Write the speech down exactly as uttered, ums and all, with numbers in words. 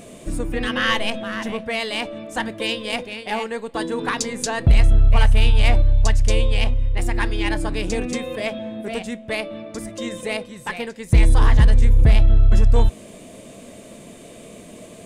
E sofri na maré, tipo Pelé, sabe quem é? É o nego Todd, o camisa dez. Fala quem é, pode quem é. Nessa caminhada só guerreiro de fé. Eu tô de pé, por se quiser. Pra quem não quiser, só rajada de fé. Hoje eu tô